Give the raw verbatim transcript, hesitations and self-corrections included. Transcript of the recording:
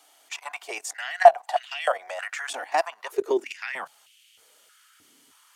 which indicates nine out of ten hiring managers are having difficulty hiring.